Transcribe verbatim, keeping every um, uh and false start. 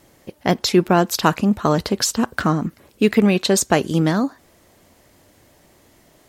at two broads talking politics dot com. You can reach us by email